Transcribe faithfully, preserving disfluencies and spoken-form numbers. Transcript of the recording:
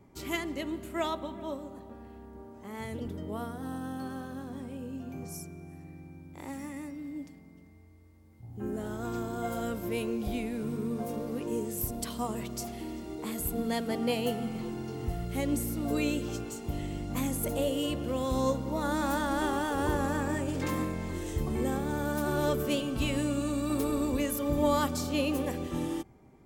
and improbable and wise, and loving you is tart as lemonade and sweet as April wine. Loving you is watching